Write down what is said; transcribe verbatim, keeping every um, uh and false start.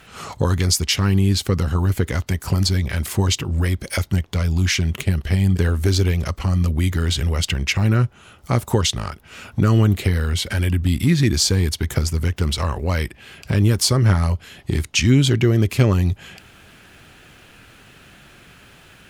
or against the Chinese for the horrific ethnic cleansing and forced rape ethnic dilution campaign they're visiting upon the Uyghurs in Western China? Of course not. No one cares, and it'd be easy to say it's because the victims aren't white, and yet somehow, if Jews are doing the killing,